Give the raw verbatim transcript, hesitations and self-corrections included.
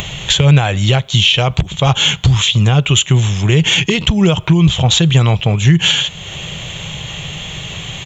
Alia, Kisha, Poufa, Poufina, tout ce que vous voulez, et tous leurs clones français bien entendu.